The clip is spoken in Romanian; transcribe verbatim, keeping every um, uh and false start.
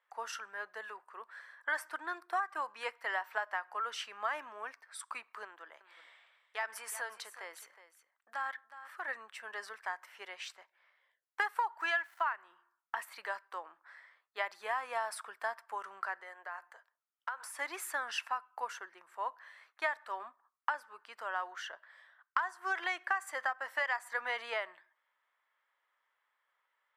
coșul meu de lucru, răsturnând toate obiectele aflate acolo și mai mult scuipându-le. I-am zis să înceteze, dar fără niciun rezultat, firește. Pe foc cu el, Fanny! A strigat Tom, iar ea i-a ascultat porunca de îndată. Am sărit să își fac coșul din foc, iar Tom a zbuchit-o la ușă. A zvârlei caseta pe fereastră, Marianne!